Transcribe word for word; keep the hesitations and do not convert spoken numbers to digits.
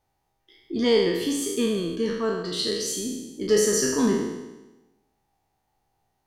Il est le fils aîné d'Hérode de Chalcis et de sa seconde épouse.